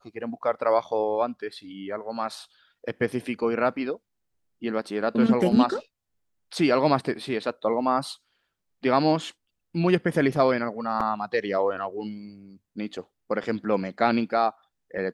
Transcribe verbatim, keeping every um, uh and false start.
que quieren buscar trabajo antes y algo más específico y rápido, y el bachillerato es algo técnico? más... Sí, algo más... Te... Sí, exacto, algo más, digamos, muy especializado en alguna materia o en algún nicho. Por ejemplo, mecánica, eh,